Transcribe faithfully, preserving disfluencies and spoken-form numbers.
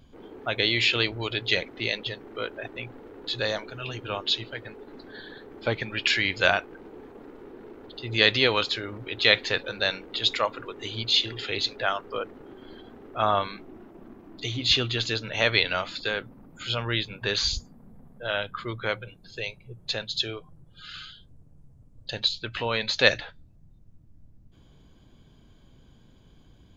Like I usually would eject the engine, but I think today I'm gonna leave it on, see if I can if I can retrieve that. See, the idea was to eject it and then just drop it with the heat shield facing down, but um, the heat shield just isn't heavy enough. The, for some reason this uh, crew cabin thing, it tends to tends to deploy instead.